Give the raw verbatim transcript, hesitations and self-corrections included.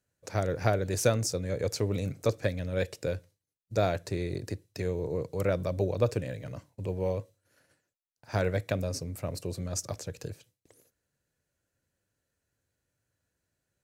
här, här är licensen. Jag, jag tror väl inte att pengarna räckte där till, till, till att, att rädda båda turneringarna. Och då var herrveckan den som framstod som mest attraktiv.